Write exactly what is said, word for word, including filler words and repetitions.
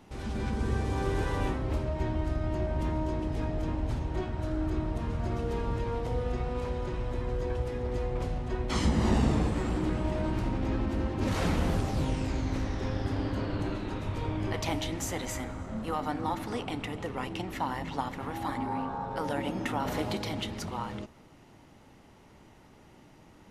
Attention citizen, you have unlawfully entered the Riken five lava refinery. Alerting Drawford Detention Squad.